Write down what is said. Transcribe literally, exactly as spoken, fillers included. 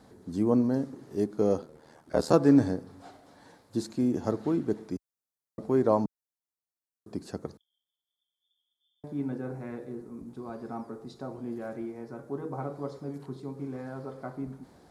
जीवन में एक ऐसा दिन है जिसकी हर कोई व्यक्ति, हर कोई राम प्रतीक्षा करता की नज़र है जो आज राम प्रतिष्ठा होने जा रही है सर। पूरे भारतवर्ष में भी खुशियों की लहर है सर। काफ़ी